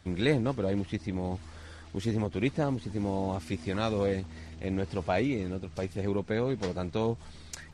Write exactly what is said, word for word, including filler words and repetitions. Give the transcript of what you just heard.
inglés, ¿no? Pero hay muchísimos muchísimos turistas, muchísimos aficionados en, en nuestro país, en otros países europeos, y por lo tanto